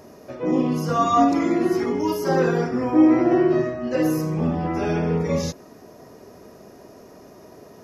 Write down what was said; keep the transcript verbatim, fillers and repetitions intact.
Un sorriso sereno